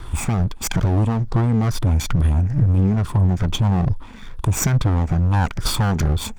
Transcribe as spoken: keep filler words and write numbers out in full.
In front stood a little gray-mustached man in the uniform of a general, the center of a knot of soldiers.